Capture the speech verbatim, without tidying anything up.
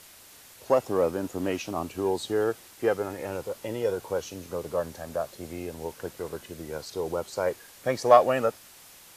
plethora of information on tools here. If you have any other questions, go to garden time dot t v and we'll click over to the uh, Stihl website. Thanks a lot, Wayne. Let's